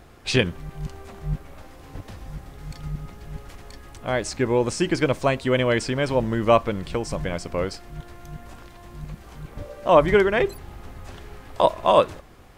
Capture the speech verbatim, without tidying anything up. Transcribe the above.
Shin. Alright, Skibble. The Seeker's gonna flank you anyway, so you may as well move up and kill something, I suppose. Oh, have you got a grenade? Oh, oh.